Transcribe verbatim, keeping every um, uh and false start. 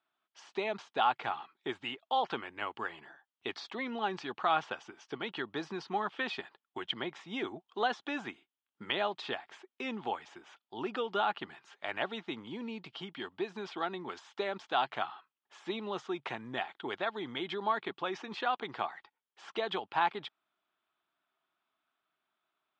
Stamps dot com is the ultimate no-brainer. It streamlines your processes to make your business more efficient, which makes you less busy. Mail checks, invoices, legal documents, and everything you need to keep your business running with Stamps dot com. Seamlessly connect with every major marketplace and shopping cart. Schedule package